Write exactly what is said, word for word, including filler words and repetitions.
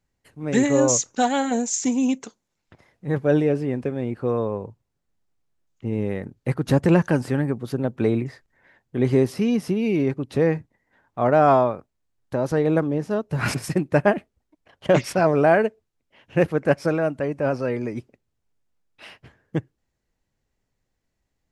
Me dijo, Despacito. y después al día siguiente me dijo, eh, ¿escuchaste las canciones que puse en la playlist? Yo le dije, sí, sí, escuché. Ahora te vas a ir a la mesa, te vas a sentar, te vas a hablar, después te vas a levantar y te vas a ir, le dije.